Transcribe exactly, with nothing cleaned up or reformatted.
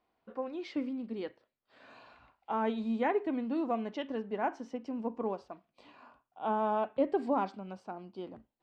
полнейший винегрет. И я рекомендую вам начать разбираться с этим вопросом. Это важно на самом деле.